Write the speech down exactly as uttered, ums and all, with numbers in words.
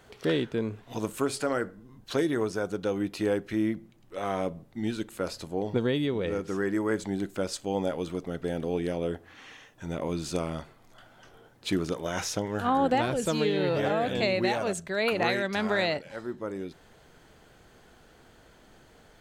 Great. And well, the first time I played here was at the W T I P uh, Music Festival. The Radio Waves. The, the Radio Waves Music Festival, and that was with my band Ole Yeller. And that was... Uh, She was it last summer? Oh, that last was summer you. you were here, okay, that was great. great. I remember time. it. Everybody was